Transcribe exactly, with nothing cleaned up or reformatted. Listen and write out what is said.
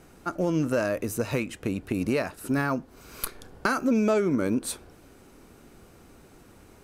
That one there is the H P P D F. Now, at the moment,